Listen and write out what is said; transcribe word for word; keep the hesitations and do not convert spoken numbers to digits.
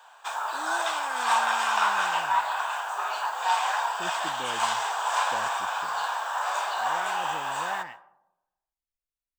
Push the button, start the show. How's that?